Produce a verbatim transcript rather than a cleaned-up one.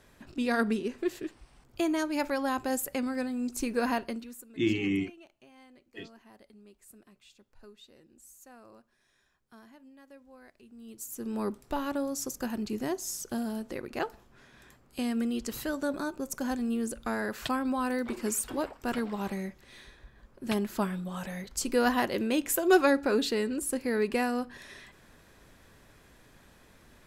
B R B. And now we have our lapis, and we're going to go ahead and do some enchanting and go ahead and make some extra potions. So uh, I have another war. I need some more bottles. Let's go ahead and do this. Uh, there we go. And we need to fill them up. Let's go ahead and use our farm water, because what better water than farm water to go ahead and make some of our potions. So here we go.